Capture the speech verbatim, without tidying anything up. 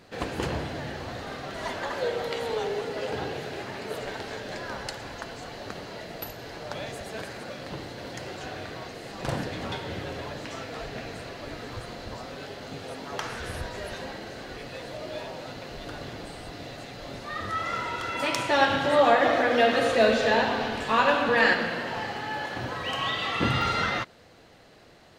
Next on floor from Nova Scotia, Autumn Brown.